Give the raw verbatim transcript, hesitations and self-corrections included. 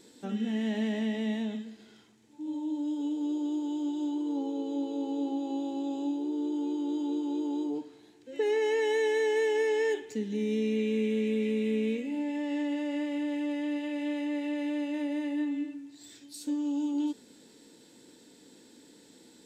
mère. Ô Bethléem, sous